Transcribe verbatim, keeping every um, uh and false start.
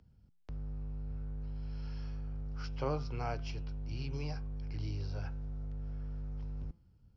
что значит имя лиза